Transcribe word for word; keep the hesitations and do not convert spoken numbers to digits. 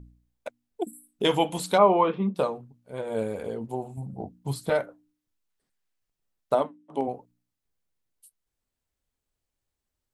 Eu vou buscar hoje, então. É, eu vou, vou buscar. Tá bom.